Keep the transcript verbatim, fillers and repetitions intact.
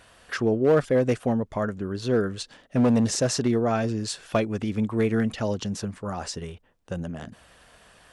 In actual warfare, they form a part of the reserves, and when the necessity arises, fight with even greater intelligence and ferocity than the men.